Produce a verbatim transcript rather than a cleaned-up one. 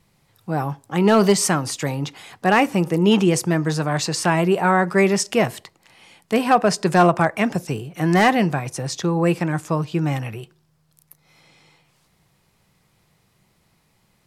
Well, I know this sounds strange, but I think the neediest members of our society are our greatest gift. They help us develop our empathy, and that invites us to awaken our full humanity.